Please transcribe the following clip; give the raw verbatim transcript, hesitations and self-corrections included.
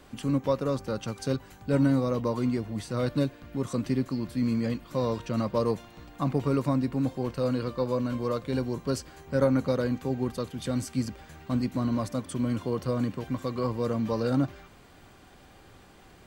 Ությունը պատրաստ է աջակցել Լեռնային Ղարաբաղին եւ հույս է հայտնել, որ խնդիրը կլուծվի միմիայն խաղաղ ճանապարհով։ Ամփոփելով հանդիպումը խորհրդարանի ղեկավարն այն որակել է որպես հեռանկարային փոխգործակցության սկիզբ։ Հանդիպմանը մասնակցում էին խորհրդարանի փոխնախագահ Վարան Բալայանը,